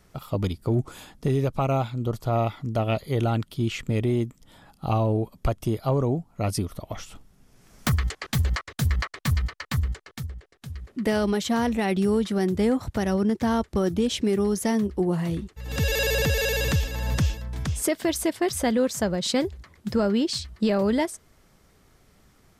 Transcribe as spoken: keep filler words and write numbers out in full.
خبرې کوو. د دې لپاره درته دغه اعلان کې شمیرې او پته اورو راځي ورته غوښتو. د مشال رادیو ژوندۍ خبرونه ته په دیش میرو زنګ وهاي صفر صفر سلور سوشل دوویش یولس